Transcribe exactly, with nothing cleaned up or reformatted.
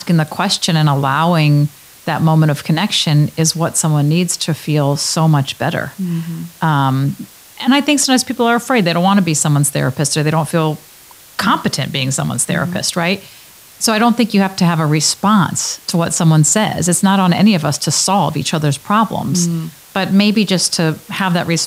asking the question and allowing that moment of connection is what someone needs to feel so much better. Mm-hmm. Um, and I think sometimes people are afraid. They don't want to be someone's therapist, or they don't feel competent being someone's therapist, mm-hmm. right? So I don't think you have to have a response to what someone says. It's not on any of us to solve each other's problems, mm-hmm. but maybe just to have that response